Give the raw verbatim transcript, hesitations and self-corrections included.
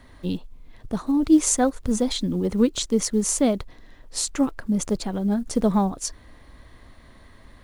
The hardy self-possession with which this was said struck Mister Challoner to the heart.